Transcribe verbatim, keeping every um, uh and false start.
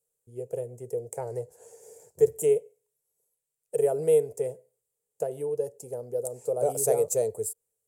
e prendite un cane, perché realmente ti aiuta e ti cambia tanto la Però vita. Sai che c'è in questo